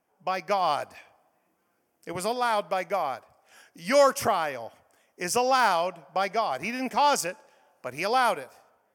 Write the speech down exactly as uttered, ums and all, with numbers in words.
by God. It was allowed by God. Your trial is allowed by God. He didn't cause it, but he allowed it.